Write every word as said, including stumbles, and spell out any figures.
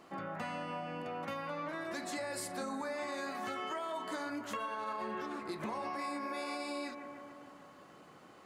The jester with the broken crown, it won't be me.